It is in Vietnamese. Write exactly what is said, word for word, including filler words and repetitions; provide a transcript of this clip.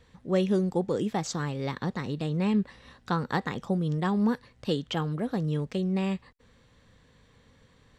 Quê hương của bưởi và xoài là ở tại Đài Nam, còn ở tại khu miền Đông á, thì trồng rất là nhiều cây na.